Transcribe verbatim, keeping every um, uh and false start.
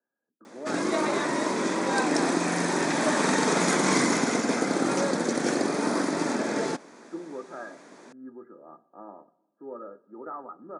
中国菜依依不舍啊，做的油炸丸子